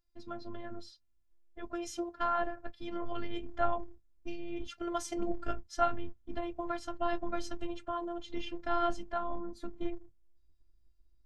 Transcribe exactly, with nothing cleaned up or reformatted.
mais ou menos. Eu conheci um cara aqui no rolê e tal. E, tipo, numa sinuca, sabe? E daí conversa vai, conversa vem, tipo, ah, não, te deixo em casa e tal, não sei o quê.